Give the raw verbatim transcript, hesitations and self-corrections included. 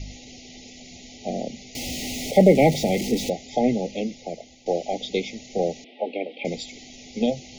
Um, carbon dioxide is the final end product for oxidation for organic chemistry, you know?